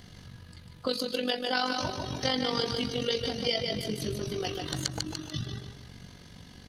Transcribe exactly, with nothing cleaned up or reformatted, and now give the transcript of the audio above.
Con su primer trabajo, ganó el título de candidata en ciencias matemáticas.